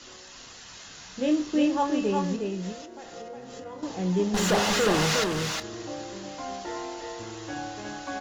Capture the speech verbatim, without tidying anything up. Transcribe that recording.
Lim Kui Hong Daisy and Lim Seok Hui.